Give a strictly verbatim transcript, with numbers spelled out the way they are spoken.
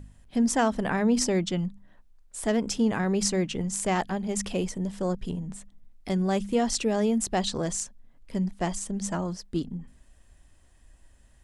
Himself an army surgeon, seventeen army surgeons sat on his case in the Philippines, and like the Australian specialists, confessed themselves beaten.